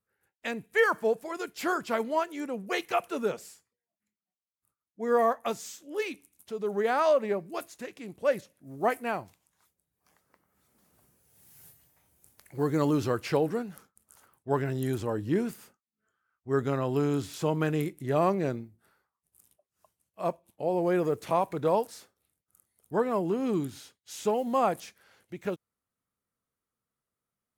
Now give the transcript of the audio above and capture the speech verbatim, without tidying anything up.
and fearful for the church. I want you to wake up to this. We are asleep to the reality of what's taking place right now. We're going to lose our children. We're going to use our youth. We're going to lose so many young and up all the way to the top adults. We're going to lose so much because